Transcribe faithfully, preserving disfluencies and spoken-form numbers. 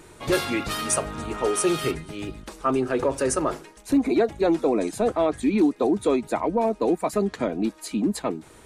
一月二十二號星期二，下面係國際新聞。星期一，印度尼西亞主要島嶼爪哇島發生強烈淺層。